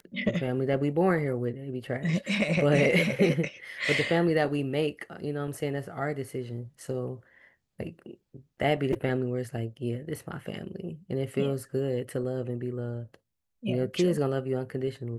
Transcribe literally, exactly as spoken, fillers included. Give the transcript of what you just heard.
The family that we born here with, they be trash. But but the family that we make, uh, you know what I'm saying? That's our decision. So like that'd be the family where it's like, yeah, this is my family. And it Yeah, feels good to love and be loved. And yeah, your kids true. gonna love you unconditionally.